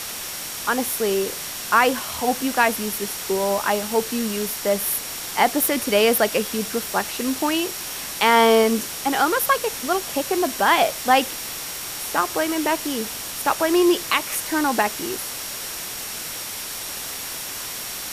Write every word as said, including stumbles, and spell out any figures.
honestly, I hope you guys use this tool. I hope you use this episode today as like a huge reflection point and and almost like a little kick in the butt. Like, stop blaming Becky. Stop blaming the external Beckys.